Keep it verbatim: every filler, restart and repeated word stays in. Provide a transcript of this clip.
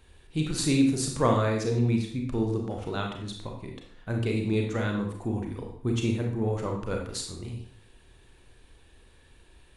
He perceived the surprise and immediately pulled the bottle out of his pocket and gave me a dram of cordial, which he had brought on purpose for me.